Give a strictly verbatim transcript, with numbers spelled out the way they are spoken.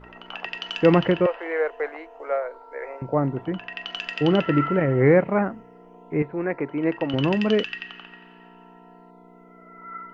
Yo más que todo soy de ver películas de vez en cuando, ¿sí? Una película de guerra es una que tiene como nombre